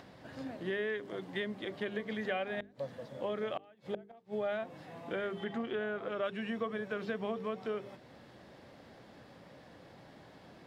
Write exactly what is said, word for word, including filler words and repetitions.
ये गेम खेलने के लिए जा रहे हैं और आज फ्लैग ऑफ हुआ है। बिट्टू राजू जी को मेरी तरफ से बहुत बहुत